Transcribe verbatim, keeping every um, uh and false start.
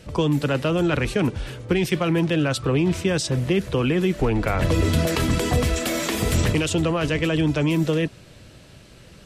contratado en la región, principalmente en las provincias de Toledo y Cuenca. Un asunto más, ya que el Ayuntamiento de